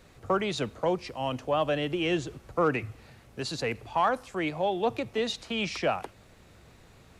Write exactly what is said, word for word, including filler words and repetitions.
Purdy's approach on twelve, and it is Purdy. This is a par three hole. Look at this tee shot.